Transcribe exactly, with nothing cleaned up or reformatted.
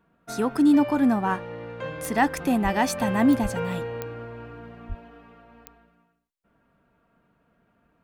記憶に残るのは辛くて流した涙じゃない。